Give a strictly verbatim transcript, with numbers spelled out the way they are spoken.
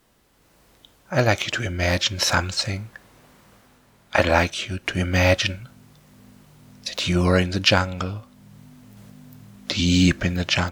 I'd like you to imagine something. I'd like you to imagine that you are in the jungle, deep in the jungle.